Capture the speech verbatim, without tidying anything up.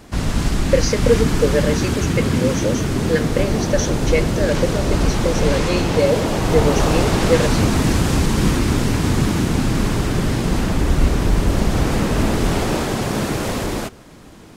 Per ser productor de residus perillosos, l'empresa està subjecta a tot el que disposa la Llei deu de dos mil de residus.